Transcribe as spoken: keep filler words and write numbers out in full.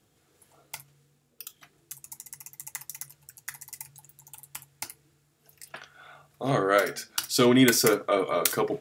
All right, so we need to set a, a couple